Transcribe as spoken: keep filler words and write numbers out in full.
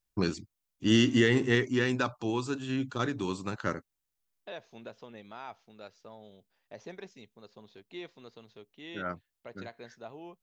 mesmo. E, e, e- e ainda posa de caridoso, né, cara? É, Fundação Neymar, Fundação. É sempre assim, Fundação não sei o quê, Fundação não sei o quê, É, pra é. tirar a criança da rua.